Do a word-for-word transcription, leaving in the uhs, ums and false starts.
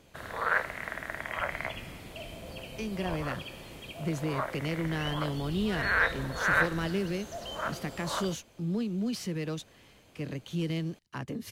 En gravedad, desde tener una neumonía en su forma leve hasta casos muy, muy severos que requieren atención.